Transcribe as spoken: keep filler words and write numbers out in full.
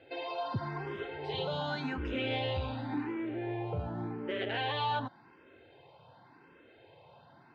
Do you care that I'm